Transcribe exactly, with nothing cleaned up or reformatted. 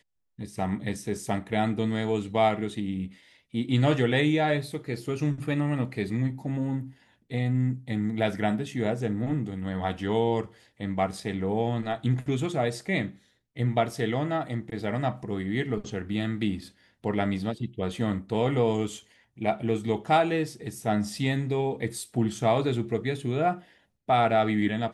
Están, es- se están creando nuevos barrios y, y, y no, yo leía esto, que esto es un fenómeno que es muy común en, en las grandes ciudades del mundo, en Nueva York, en Barcelona, incluso, ¿sabes qué? En Barcelona empezaron a prohibir los Airbnbs por la misma situación. Todos los, la- los locales están siendo expulsados de su propia ciudad para vivir en la